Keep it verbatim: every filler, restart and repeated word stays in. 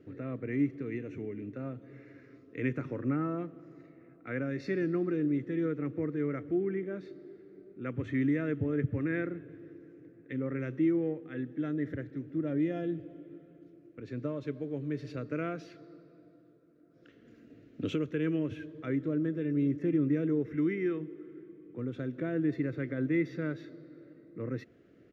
como estaba previsto y era su voluntad en esta jornada. Agradecer en nombre del Ministerio de Transporte y Obras Públicas la posibilidad de poder exponer en lo relativo al plan de infraestructura vial presentado hace pocos meses atrás. Nosotros tenemos habitualmente en el Ministerio un diálogo fluido con los alcaldes y las alcaldesas, los